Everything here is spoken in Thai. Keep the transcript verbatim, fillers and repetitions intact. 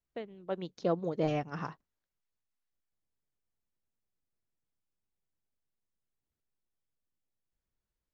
เป็นบะหมี่เกี๊ยวหมูแดงอะค่ะ